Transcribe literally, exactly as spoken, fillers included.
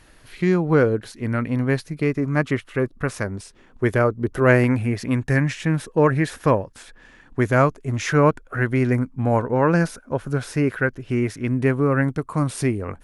Few words in an investigating magistrate presence without betraying his intentions or his thoughts, without in short revealing more or less of the secret he is endeavoring to conceal,